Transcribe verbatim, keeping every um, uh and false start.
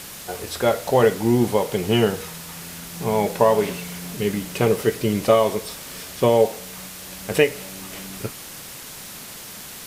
It's got quite a groove up in here. Oh, probably maybe ten or fifteen thousandths. So I think